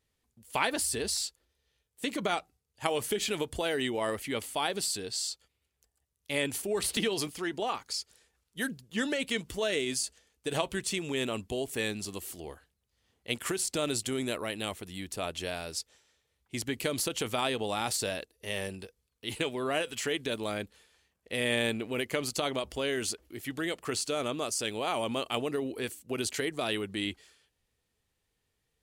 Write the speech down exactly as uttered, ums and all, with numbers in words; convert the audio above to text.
Five assists? Think about how efficient of a player you are if you have five assists and four steals and three blocks. You're you're making plays that help your team win on both ends of the floor. And Chris Dunn is doing that right now for the Utah Jazz. He's become such a valuable asset. And, you know, we're right at the trade deadline. And when it comes to talking about players, if you bring up Chris Dunn, I'm not saying, wow, I'm, I wonder if what his trade value would be.